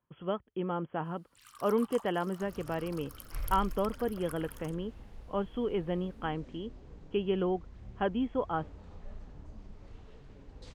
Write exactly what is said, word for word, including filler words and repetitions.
اس وقت امام صاحب اور ان کے تلامذہ کے بارے میں عام طور پر یہ غلط فہمی اور سوء ظنی قائم تھی کہ یہ لوگ حدیث و آثار